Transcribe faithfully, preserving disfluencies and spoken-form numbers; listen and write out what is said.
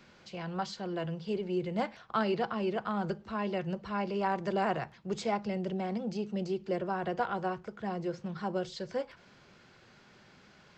yaşayan maşgalların her birine ayrı ayrı adık paylarını paylayardılar. Bu çäklendirmäniň jikmejikleri barada Azatlyk radiosynyň habarçysy